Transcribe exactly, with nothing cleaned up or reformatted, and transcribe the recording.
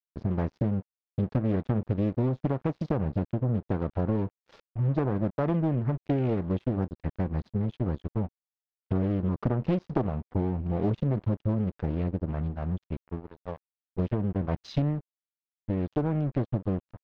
우선 말씀 인터뷰 요청 드리고 수락하시자마자 조금 있다가 바로 혼자 말고 다른 분 함께 모시고 가도 될까 말씀해 주셔가지고 저희 뭐 그런 케이스도 많고 뭐 오시면 더 좋으니까 이야기도 많이 나눌 수 있고 그래서 오셨는데 마침 그 쪼롱님께서도